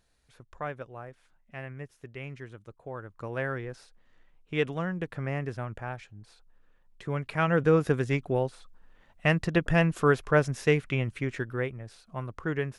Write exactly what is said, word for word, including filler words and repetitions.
of private life, and amidst the dangers of the court of Galerius, he had learned to command his own passions, to encounter those of his equals, and to depend for his present safety and future greatness on the prudence